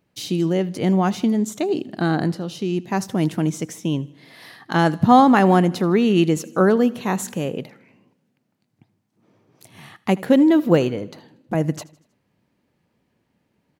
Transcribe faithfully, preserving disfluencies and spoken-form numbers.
She lived in Washington State uh, until she passed away in twenty sixteen. Uh, the poem I wanted to read is Early Cascade. I couldn't have waited by the time